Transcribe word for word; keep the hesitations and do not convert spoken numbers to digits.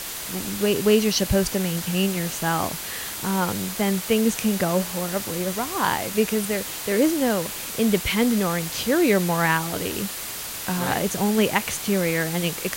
ways you're supposed to maintain yourself, um, then things can go horribly awry, because there there is no independent or interior morality. Uh, right. It's only exterior and ex-